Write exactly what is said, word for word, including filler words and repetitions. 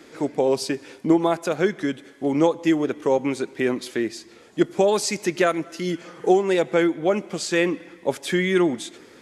policy, no matter how good, will not deal with the problems that parents face. Your policy to guarantee only about one percent of two-year-olds